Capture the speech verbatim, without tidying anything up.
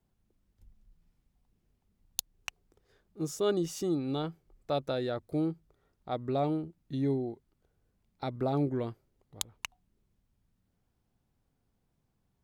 Nsani sin na tata yakun ablan yo ablan gula.